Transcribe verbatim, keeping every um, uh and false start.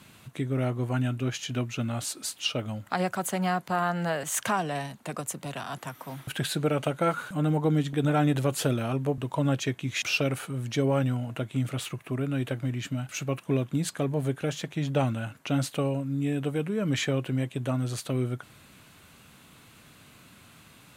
takiego reagowania dość dobrze nas strzegą. A jak ocenia pan skalę tego cyberataku? W tych cyberatakach one mogą mieć generalnie dwa cele. Albo dokonać jakichś przerw w działaniu takiej infrastruktury, no i tak mieliśmy w przypadku lotnisk, albo wykraść jakieś dane. Często nie dowiadujemy się o tym, jakie dane zostały wykrane.